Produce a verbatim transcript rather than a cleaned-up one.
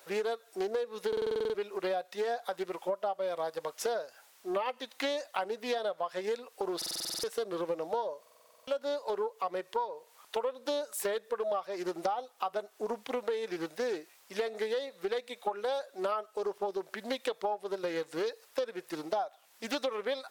வீரர் நினைவு தினத்தில் உரையாற்றிய அதிபர் கோட்டாபய ராஜபக்ச, நாட்டிற்கு அநீதியான வகையில் ஒரு சர்வதேச நிறுவனமோ அல்லது ஒரு அமைப்போ தொடர்ந்து செயற்படுமாக இருந்தால் அதன் உறுப்புரிமையில் இருந்து இலங்கையை விலக்கிக் கொள்ள நான் ஒருபோதும் பின்னிக்கப் போவதில்லை என்று தெரிவித்திருந்தார். இது தொடர்பில்